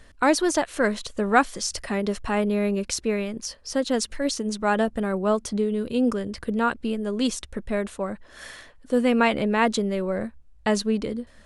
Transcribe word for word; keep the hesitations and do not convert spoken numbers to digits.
Ours was at first the roughest kind of pioneering experience, such as persons brought up in our well-to-do New England could not be in the least prepared for, though they might imagine they were, as we did.